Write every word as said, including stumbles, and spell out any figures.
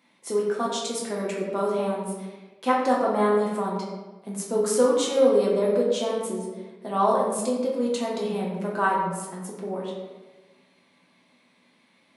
So he clutched his courage with both hands, kept up a manly front, and spoke so cheerily of their good chances that all instinctively turned to him for guidance and support.